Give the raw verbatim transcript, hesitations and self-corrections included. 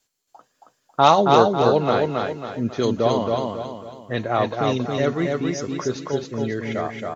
I'll work all night until dawn, and I'll clean every piece of crystal in your shop.